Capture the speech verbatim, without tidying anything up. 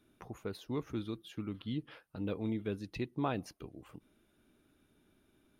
Professur für Soziologie an der Universität Mainz berufen.